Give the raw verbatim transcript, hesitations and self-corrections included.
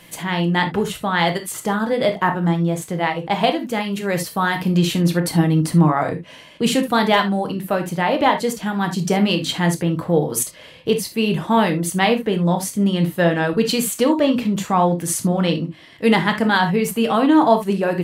Contain that bushfire that started at Abermang yesterday, ahead of dangerous fire conditions returning tomorrow. We should find out more info today about just how much damage has been caused. It's feared homes may have been lost in the inferno, which is still being controlled this morning. Una Hakama, who's the owner of the yoga